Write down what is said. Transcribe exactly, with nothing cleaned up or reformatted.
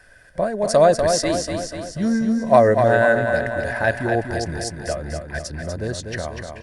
By what I perceive, you are a man that would have your business done at another's charge.